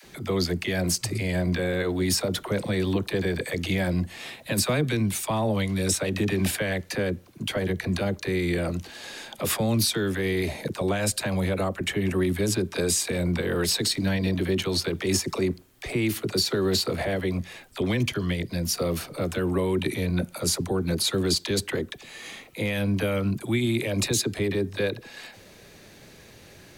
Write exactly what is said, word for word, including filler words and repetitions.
those against, and uh, we subsequently looked at it again. And so I've been following this. I did, in fact, uh, try to conduct a, um, a phone survey at the last time we had opportunity to revisit this, and there are sixty-nine individuals that basically pay for the service of having the winter maintenance of, of their road in a subordinate service district. And um, we anticipated that